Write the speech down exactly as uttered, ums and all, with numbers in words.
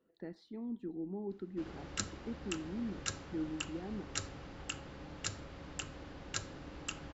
Adaptation du roman autobiographique éponyme de William